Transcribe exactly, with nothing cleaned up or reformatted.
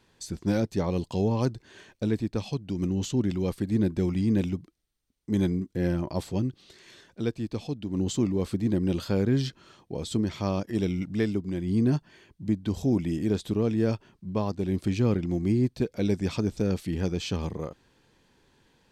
استثناءات على القواعد التي تحد من وصول الوافدين الدوليين اللب من عفوا التي تحد من وصول الوافدين من الخارج، وسمح إلى اللبنانيين بالدخول إلى أستراليا بعد الانفجار المميت الذي حدث في هذا الشهر.